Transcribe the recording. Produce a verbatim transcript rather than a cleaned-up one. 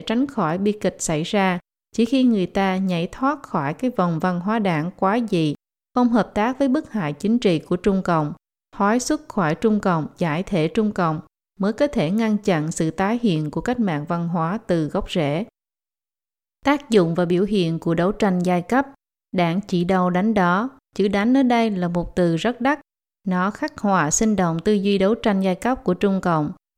tránh khỏi bi kịch xảy ra chỉ khi người ta nhảy thoát khỏi cái vòng văn hóa đảng quái dị, không hợp tác với bức hại chính trị của Trung Cộng, thoái xuất khỏi Trung Cộng, giải thể Trung Cộng, mới có thể ngăn chặn sự tái hiện của cách mạng văn hóa từ gốc rễ. Tác dụng và biểu hiện của đấu tranh giai cấp. Đảng chỉ đâu đánh đó. Chữ đánh ở đây là một từ rất đắt. Nó khắc họa sinh động tư duy đấu tranh giai cấp của Trung Cộng.